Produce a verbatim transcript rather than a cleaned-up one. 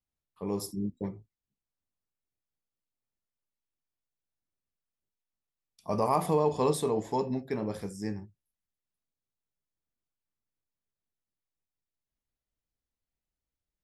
خلاص ممكن. اضعفها بقى وخلاص، ولو فاض ممكن ابقى اخزنها.